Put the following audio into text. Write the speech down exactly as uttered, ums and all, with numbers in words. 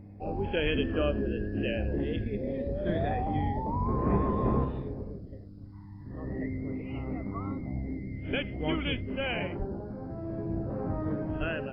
I wish I had a dog with a saddle. Yeah, if you do that, you... Let's do this thing!